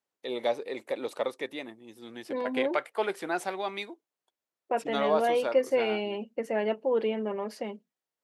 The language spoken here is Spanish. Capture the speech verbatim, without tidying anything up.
el gas, el, los carros que tienen. Y uno dice, ¿para qué, ¿para qué coleccionas algo, amigo? Para si no lo tenerlo vas a ahí usar? que O sea, se, que se vaya pudriendo, no sé.